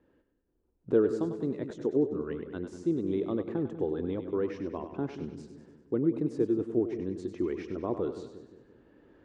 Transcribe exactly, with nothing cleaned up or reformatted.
There is something extraordinary and seemingly unaccountable in the operation of our passions when we consider the fortune and situation of others.